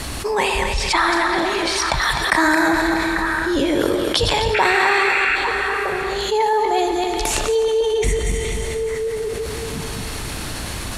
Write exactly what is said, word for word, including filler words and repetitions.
With Darkness dot com, you can buy humanity.